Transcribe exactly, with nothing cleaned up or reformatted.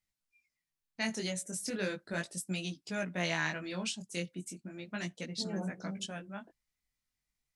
Lehet, hogy ezt a szülőkört, ezt még így körbejárom, jó, Saci, egy picit, mert még van egy kérdésem ezzel kapcsolatban.